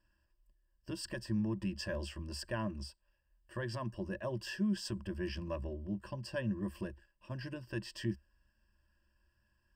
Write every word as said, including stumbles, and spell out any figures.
thus getting more details from the scans. For example, the L two subdivision level will contain roughly one hundred thirty-two